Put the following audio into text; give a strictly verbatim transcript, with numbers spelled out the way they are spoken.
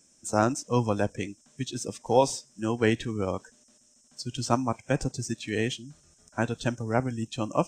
sounds overlapping, which is of course no way to work. So to somewhat better the situation, either temporarily turn off